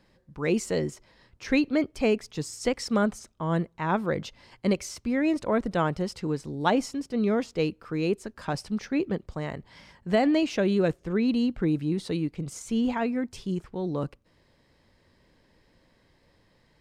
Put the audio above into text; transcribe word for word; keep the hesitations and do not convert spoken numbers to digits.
braces. Treatment takes just six months on average. An experienced orthodontist who is licensed in your state creates a custom treatment plan. Then they show you a three D preview so you can see how your teeth will look.